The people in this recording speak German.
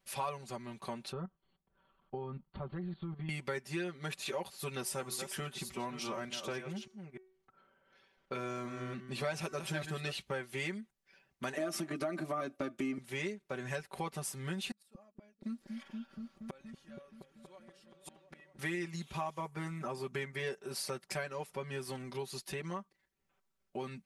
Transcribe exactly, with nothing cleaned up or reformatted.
Erfahrung sammeln konnte. Und tatsächlich, so wie bei dir, möchte ich auch so in der Cybersecurity-Branche einsteigen. Ähm, ich weiß halt natürlich noch nicht bei wem. Mein erster Gedanke war halt bei B M W, bei den Headquarters in München zu arbeiten, weil ich ja sowieso eigentlich schon so ein B M W-Liebhaber bin. Also B M W ist halt klein auf bei mir so ein großes Thema. Und